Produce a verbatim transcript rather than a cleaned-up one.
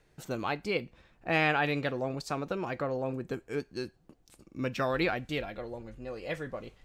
of them. I did. And I didn't get along with some of them. I got along with the, uh, the majority. I did. I got along with nearly everybody.